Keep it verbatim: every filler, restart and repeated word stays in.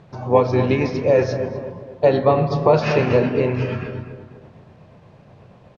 was released as album's first single in